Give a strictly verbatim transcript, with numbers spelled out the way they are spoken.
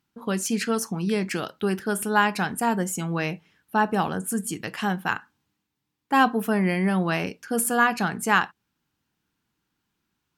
和汽车从业者对特斯拉涨价的行为发表了自己的看法。大部分人认为特斯拉涨价